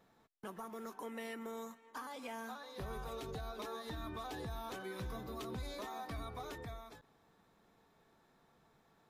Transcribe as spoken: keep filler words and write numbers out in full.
Nos vamos, nos comemos allá. Yo voy con los diablos allá, para allá. Viven con tu amiga, acá, pa' acá.